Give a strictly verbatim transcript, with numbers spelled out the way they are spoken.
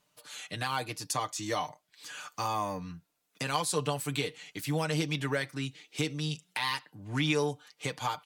and now I get to talk to y'all. Um, and also don't forget, if you want to hit me directly, hit me at Real Hip Hop